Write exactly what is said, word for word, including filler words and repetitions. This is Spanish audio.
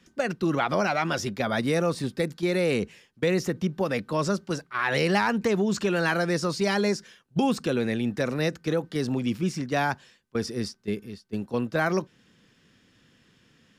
Perturbadora, damas y caballeros. Si usted quiere ver este tipo de cosas, pues adelante, búsquelo en las redes sociales, búsquelo en el internet. Creo que es muy difícil ya, pues, este, este, encontrarlo.